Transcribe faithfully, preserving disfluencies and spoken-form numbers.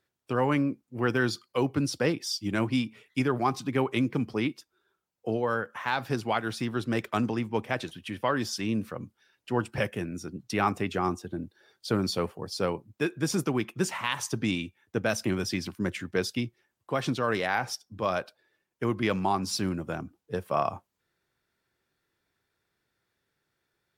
throwing where there's open space. You know, he either wants it to go incomplete or have his wide receivers make unbelievable catches, which you've already seen from George Pickens and Deontay Johnson and so on and so forth. So th- this is the week. This has to be the best game of the season for Mitch Trubisky. Questions are already asked, but it would be a monsoon of them if uh